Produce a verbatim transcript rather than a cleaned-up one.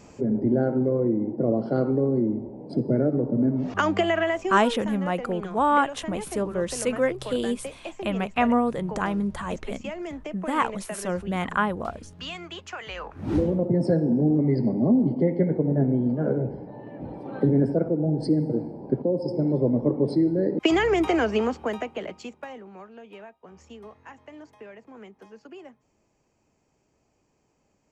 Ventilarlo y trabajarlo y superarlo también. Aunque la relación I showed him my gold watch, my silver cigarette case, and my emerald and diamond tie pin. That was the sort of man I was. Bien dicho, Leo. Luego uno piensa en uno mismo, ¿no? ¿Y qué, qué me conviene a mí? El bienestar común siempre, que todos estemos lo mejor posible. Finalmente nos dimos cuenta que la chispa del humor lo lleva consigo hasta en los peores momentos de su vida.